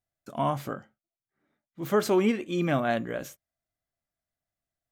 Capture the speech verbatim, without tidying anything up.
offer? Well, first of all, we need an email address.